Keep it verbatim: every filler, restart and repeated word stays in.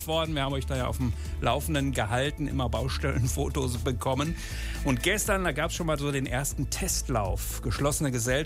worden. Wir haben euch da ja auf dem Laufenden gehalten, immer Baustellenfotos bekommen. Und gestern, da gab es schon mal so den ersten Testlauf. Geschlossene Gesellschaft.